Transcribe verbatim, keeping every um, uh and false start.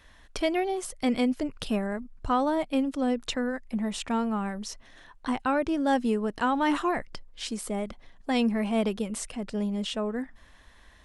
Tenderness and infant care, Paula enveloped her in her strong arms. "I already love you with all my heart," she said, laying her head against Catalina's shoulder.